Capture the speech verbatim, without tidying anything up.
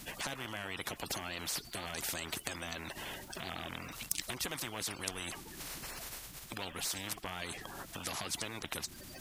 had remarried a couple times, uh, I think, and then um, and Timothy wasn't really well received by the husband because